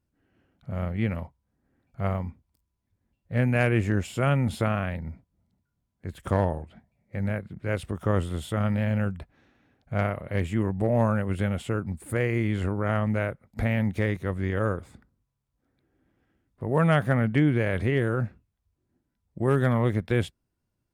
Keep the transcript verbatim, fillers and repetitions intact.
Uh, you know, um, and that is your sun sign, it's called. And that that's because the sun entered, uh, as you were born, it was in a certain phase around that pancake of the earth. But we're not going to do that here. We're going to look at this